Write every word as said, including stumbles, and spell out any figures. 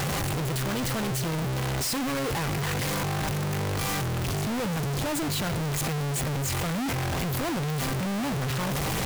with the twenty twenty-two Subaru Outback. You will have a pleasant shopping experience that is fun, informative, and never high.